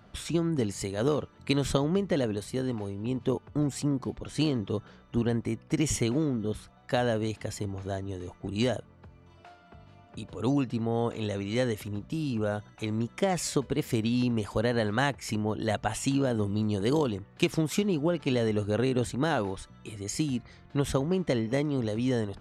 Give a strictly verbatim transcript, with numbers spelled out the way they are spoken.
opción del segador, que nos aumenta la velocidad de movimiento un cinco por ciento durante tres segundos cada vez que hacemos daño de oscuridad. Y por último, en la habilidad definitiva, en mi caso preferí mejorar al máximo la pasiva Dominio de Golem, que funciona igual que la de los guerreros y magos, es decir, nos aumenta el daño en la vida de nuestro